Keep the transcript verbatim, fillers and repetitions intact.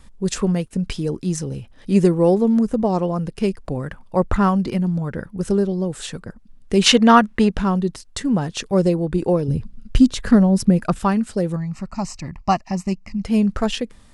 which will make them peel easily. Either roll them with a bottle on the cake board or pound in a mortar with a little loaf sugar. They should not be pounded too much or they will be oily. Peach kernels make a fine flavoring for custard, but as they contain prussic